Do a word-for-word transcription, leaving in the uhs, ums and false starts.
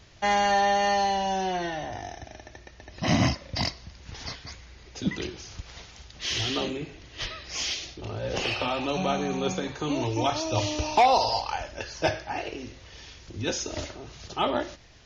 Two things. I know me. I don't have to call nobody unless they come and watch the pod. Hey. Yes, sir. All right.